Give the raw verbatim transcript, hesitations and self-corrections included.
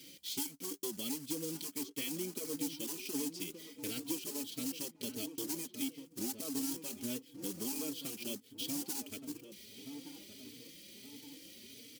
শিল্প ও বাণিজ্য মন্ত্রকের স্ট্যান্ডিং কমিটির সদস্য হয়েছে রাজ্যসভার সাংসদ তথা অভিনেত্রী রূপা গঙ্গোপাধ্যায় ও বনগাঁর সাংসদ শান্তনু ঠাকুর।